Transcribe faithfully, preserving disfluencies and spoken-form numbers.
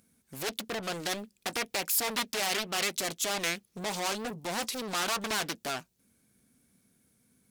ਵਿੱਤ ਪ੍ਰਬੰਧਨ ਅਤੇ ਟੈਕਸਾਂ ਦੀ ਤਿਆਰੀ ਬਾਰੇ ਚਰਚਾ ਨੇ ਮਾਹੌਲ ਨੂੰ ਬਹੁਤ ਹੀ ਮਾੜਾ ਬਣਾ ਦਿੱਤਾ।